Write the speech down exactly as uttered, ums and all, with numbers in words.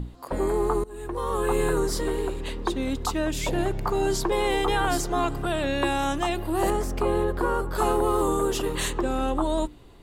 Kuj moje łzy, życie szybko zmienia smak wylany, łez kilka kałuży dało